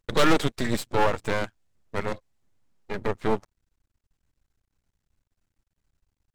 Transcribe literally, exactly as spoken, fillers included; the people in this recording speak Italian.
Quello tutti gli sport, eh. Quello è proprio